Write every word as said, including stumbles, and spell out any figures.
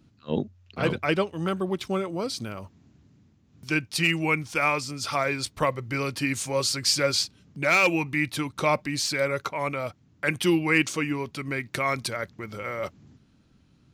Oh, no. I, I don't remember which one it was now. The T one thousand's highest probability for success now will be to copy Sarah Connor and to wait for you to make contact with her.